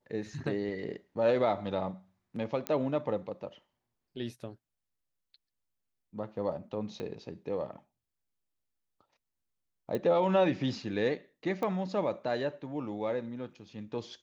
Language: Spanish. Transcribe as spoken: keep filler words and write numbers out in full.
Este, va, ahí va, mira, me falta una para empatar. Listo. Va que va, entonces, ahí te va. Ahí te va una difícil, ¿eh? ¿Qué famosa batalla tuvo lugar en mil ochocientos